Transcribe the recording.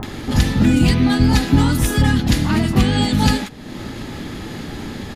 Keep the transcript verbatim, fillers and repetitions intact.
يضمن لك نصرة على كل غلط.